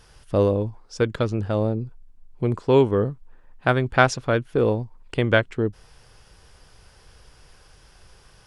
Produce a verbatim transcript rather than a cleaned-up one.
fellow," said Cousin Helen, when Clover, having pacified Phil, came back to report.